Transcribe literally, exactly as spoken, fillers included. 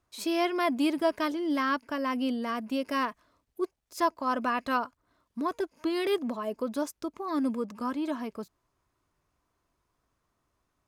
सेयरमा दीर्घकालीन लाभका लागि लादिएका उच्च करबाट म त पीडित भएको जस्तो पो अनुभूत गरिरहेको छु।